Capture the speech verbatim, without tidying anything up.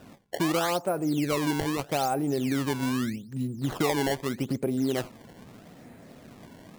curata dei livelli maniacali nell'uso di, di, di suoni molto ripetitivi prima.